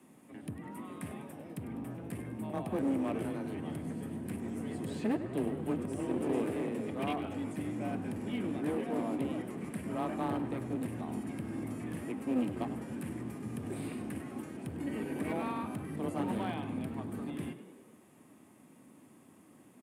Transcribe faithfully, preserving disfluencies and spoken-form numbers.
あ、これにまるななじゅうに。しれっと覚えてすごい。テクニカ。両方にフラカンテクニカ。テクニカ。トロさんの